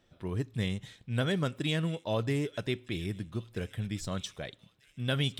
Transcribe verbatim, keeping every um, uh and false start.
ਪੁਰੋਹਿਤ ਨੇ ਨਵੇਂ ਮੰਤਰੀਆਂ ਨੂੰ ਅਹੁਦੇ ਅਤੇ ਭੇਦ ਗੁਪਤ ਰੱਖਣ ਦੀ ਸਹੁੰ ਚੁਕਾਈ। ਨਵੀਂ